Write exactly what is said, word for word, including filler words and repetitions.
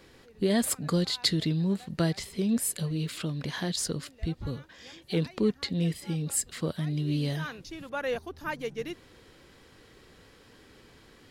We ask God to remove bad things away from the hearts of people and put new things for a new year.